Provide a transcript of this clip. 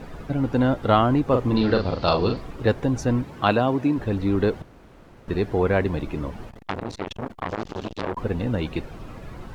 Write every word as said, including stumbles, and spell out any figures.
ഉദാഹരണത്തിന് റാണി പത്മിനിയുടെ ഭർത്താവ് രത്തൻ സെൻ അലാവുദ്ദീൻ ഖൽജിയുടെ എതിരെ പോരാടി മരിക്കുന്നു. അതിനുശേഷം അവൾ ഒരു ജൗഹറിനെ നയിക്കുന്നു.